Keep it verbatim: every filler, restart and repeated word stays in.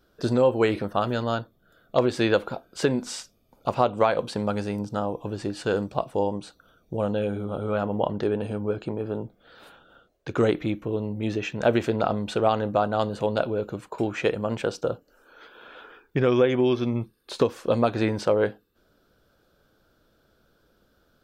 There's no other way you can find me online. Obviously, I've since I've had write-ups in magazines now, obviously certain platforms want to know who, who I am and what I'm doing and who I'm working with and the great people and musicians, everything that I'm surrounded by now in this whole network of cool shit in Manchester. You know, labels and stuff, and magazines, sorry.